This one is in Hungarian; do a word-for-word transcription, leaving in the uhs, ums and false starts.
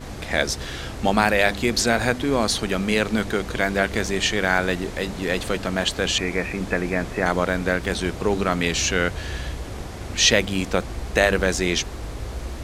Ma már elképzelhető az, hogy a mérnökök rendelkezésére áll egy, egy, egyfajta mesterséges intelligenciával rendelkező program, és segít a tervezés